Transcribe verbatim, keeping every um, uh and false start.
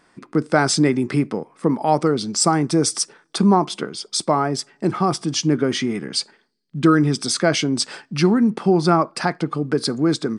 with fascinating people, from authors and scientists to mobsters, spies, and hostage negotiators. During his discussions, Jordan pulls out tactical bits of wisdom